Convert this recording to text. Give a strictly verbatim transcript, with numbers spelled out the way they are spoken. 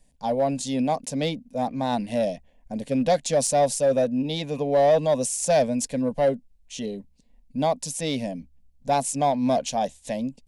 I want you not to meet that man here, and to conduct yourself so that neither the world nor the servants can reproach you. Not to see him. That's not much, I think.